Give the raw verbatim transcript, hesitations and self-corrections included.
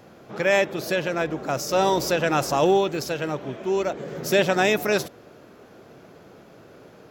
Crédito, seja na educação, seja na saúde, seja na cultura, seja na infraestrutura.